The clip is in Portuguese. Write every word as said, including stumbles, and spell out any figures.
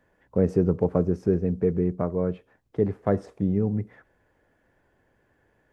conhecido por fazer seus M P B e pagode, que ele faz filme.